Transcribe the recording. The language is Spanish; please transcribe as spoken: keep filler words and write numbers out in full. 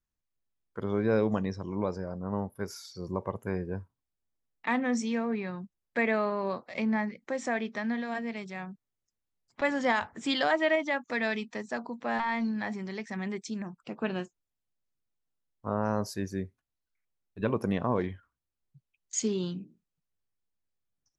Pero eso ya de humanizarlo lo hace Ana, no, pues es la parte de ella. Ah, no, sí, obvio. Pero en, a- pues ahorita no lo va a hacer ella. Pues, o sea, sí lo va a hacer ella, pero ahorita está ocupada en haciendo el examen de chino. ¿Te acuerdas? Ah, sí, sí. Ella lo tenía hoy. Sí.